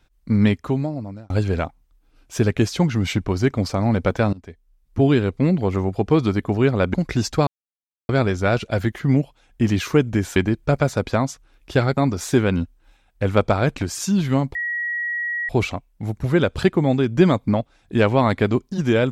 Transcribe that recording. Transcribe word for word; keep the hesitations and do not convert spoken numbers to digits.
Mais comment on en est arrivé là ? C'est la question que je me suis posée concernant les paternités. Pour y répondre, je vous propose de découvrir la raconte l'histoire à travers les âges avec humour et les chouettes décédés Papa Sapiens qui raconte de Sévanie. Elle va paraître le six juin prochain. Vous pouvez la précommander dès maintenant et avoir un cadeau idéal